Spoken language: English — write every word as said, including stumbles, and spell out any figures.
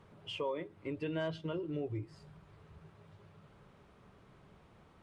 Showing international movies.